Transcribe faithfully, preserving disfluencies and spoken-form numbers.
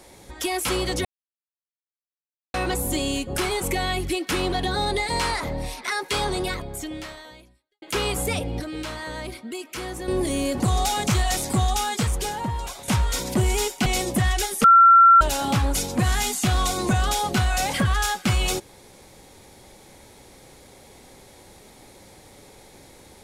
Can't see the drama, sequin sky, pink prima donna. I'm feeling out tonight. Please say my mind, because I'm the gorgeous, gorgeous girl. Flipping diamonds, girls, rise on rover, hopping.